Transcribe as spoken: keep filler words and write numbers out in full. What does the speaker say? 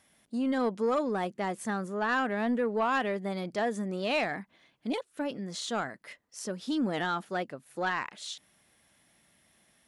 You know, a blow like that sounds louder underwater than it does in the air, and it frightened the shark, so he went off like a flash.